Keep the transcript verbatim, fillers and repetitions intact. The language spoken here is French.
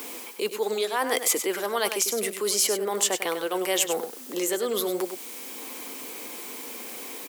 Et pour Miran, c'était vraiment la question du positionnement de chacun, de l'engagement. Les ados nous ont beaucoup